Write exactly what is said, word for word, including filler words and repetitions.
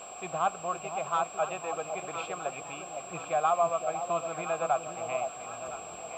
सिद्धार्थ बोडके के हाथ अजय देवगन की दृश्यम लगी थी। इसके अलावा वह कई शोज में भी नजर आ चुके हैं।